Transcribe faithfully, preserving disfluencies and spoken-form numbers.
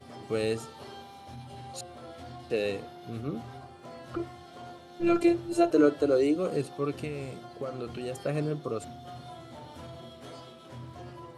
Pues... Eh, uh-huh. Lo que, o sea, te lo, te lo digo es porque cuando tú ya estás en el proceso